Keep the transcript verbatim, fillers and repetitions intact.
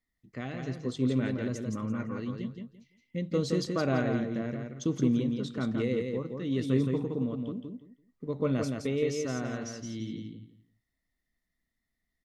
Si es posible me haya lastimado una rodilla. Entonces, para evitar sufrimientos, cambié de deporte y estoy un poco como tú, un poco con las pesas y,